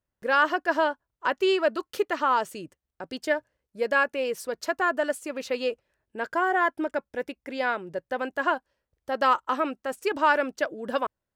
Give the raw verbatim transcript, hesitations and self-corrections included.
ग्राहकः अतीव दुःखितः आसीत्, अपि च यदा ते स्वच्छतादलस्य विषये नकारात्मकप्रतिक्रियां दत्तवन्तः तदा अहं तस्य भारं च ऊढवान्।